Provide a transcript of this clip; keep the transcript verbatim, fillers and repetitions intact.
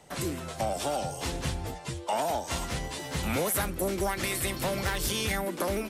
Oho, oh. Moça mkungwa ndizimfunga shie utum.